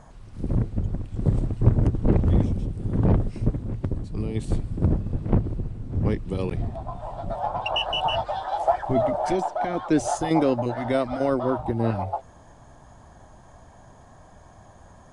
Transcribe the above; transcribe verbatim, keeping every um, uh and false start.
It's a nice white belly. We just got this single, but we got more working in.